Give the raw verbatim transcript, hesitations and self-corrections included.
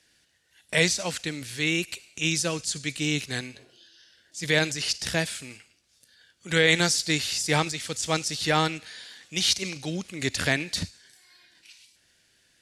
Er ist auf dem Weg, Esau zu begegnen. Sie werden sich treffen. Und du erinnerst dich, sie haben sich vor zwanzig Jahren nicht im Guten getrennt.